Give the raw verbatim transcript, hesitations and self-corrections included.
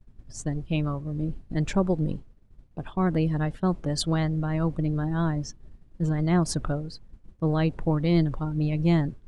then came over me and troubled me, but hardly had I felt this when, by opening my eyes, as I now suppose, the light poured in upon me again.